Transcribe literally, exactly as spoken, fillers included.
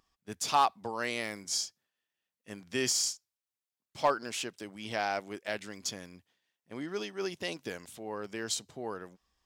the top brands in this partnership that we have with Edrington. And we really, really thank them for their support of